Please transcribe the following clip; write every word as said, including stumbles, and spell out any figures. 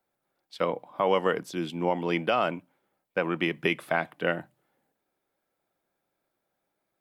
So however it is normally done, that would be a big factor.